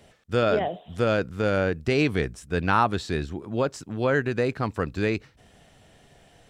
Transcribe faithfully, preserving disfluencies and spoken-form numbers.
The yes. the the Davids, the novices. What's where do they come from? Do they